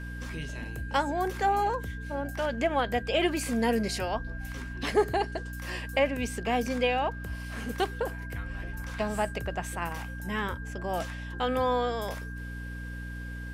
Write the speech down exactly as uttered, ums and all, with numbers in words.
あ、本当本当。でもだってエルビスになるんでしょエルビス外人だよ頑張ってくださいなあ。すごいあのー